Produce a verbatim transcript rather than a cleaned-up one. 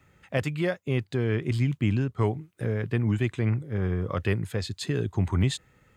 at det giver et, øh, et lille billede på øh, den udvikling øh, og den facetterede komponist,